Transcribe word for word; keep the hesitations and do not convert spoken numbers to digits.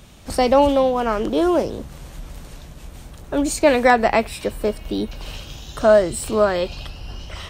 because I don't know what I'm doing. I'm just gonna grab the extra fifty, cause like